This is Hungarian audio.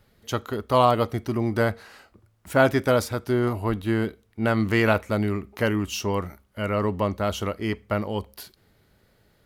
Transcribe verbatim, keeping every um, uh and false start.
Csak találgatni tudunk, de feltételezhető, hogy nem véletlenül került sor erre a robbantásra éppen ott.